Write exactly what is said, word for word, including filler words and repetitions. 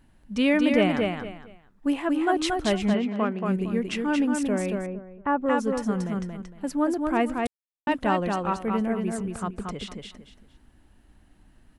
Dear, Dear Madame, Madame, we have we much have pleasure in informing you that your charming story, Averil's Atonement, Atonement, has won the prize of five dollars offered in our recent competition.